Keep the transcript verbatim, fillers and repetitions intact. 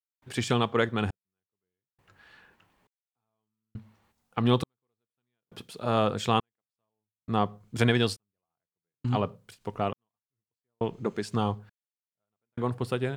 přišel na projekt Manhattan. A mělo to uh, článek na, že neviděl jsem, hmm. ale předpokládal dopis na Pentagon v podstatě